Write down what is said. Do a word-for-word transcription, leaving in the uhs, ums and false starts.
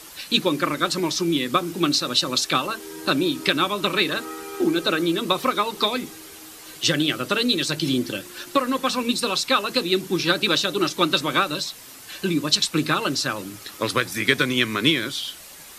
I quan carregats amb el somier vam començar a baixar l'escala, a mi, que anava al darrere, una taranyina em va fregar el coll. Ja n'hi ha de taranyines aquí dintre, però no pas al mig de l'escala, que havien pujat i baixat unes quantes vegades. Li ho vaig explicar a l'Anselm. Els vaig dir que tenien manies.